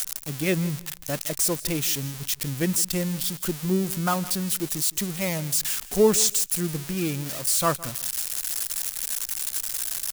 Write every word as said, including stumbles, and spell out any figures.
Again, that exultation which convinced him he could move mountains with his two hands coursed through the being of Sarka.